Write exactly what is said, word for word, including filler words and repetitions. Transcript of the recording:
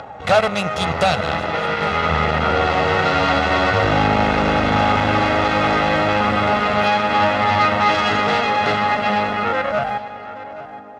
Carmen Quintana.